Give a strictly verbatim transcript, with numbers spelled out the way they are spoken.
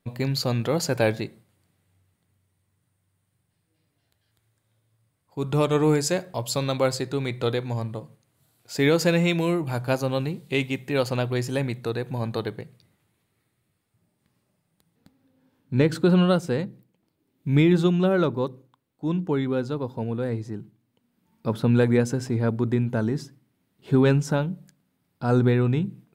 বঙ্কিমচন্দ্ৰ চেটাৰ্জী। শুদ্ধ উত্তৰটো হৈছে অপশ্যন নম্বৰ চিটো মিত্ৰদেৱ মহন্ত। চিৰচেনেহী মোৰ ভাষা জননী এই গীতটি ৰচনা কৰিছিলে মিত্ৰদেৱ মহন্তদেৱে। নেক্সট কুৱেশ্যনত আছে মীৰ জুমলাৰ লগত কোন পৰিব্ৰাজক অসমলৈ আহিছিল? অপশ্যনবিলাক দিয়া আছে চিহাবুদ্দিন তালিচ, হিউৱেন চাং, আল বেৰুনি,